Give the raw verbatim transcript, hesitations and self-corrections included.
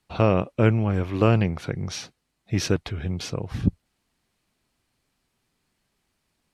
Her own way of learning things, he said to himself.